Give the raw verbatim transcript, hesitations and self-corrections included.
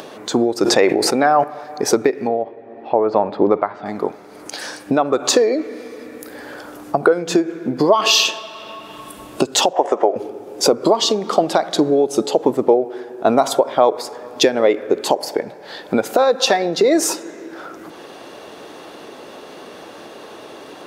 towards the table. So now it's a bit more horizontal, the bat angle. Number two, I'm going to brush the top of the ball. So brushing contact towards the top of the ball, and that's what helps generate the topspin. And the third change is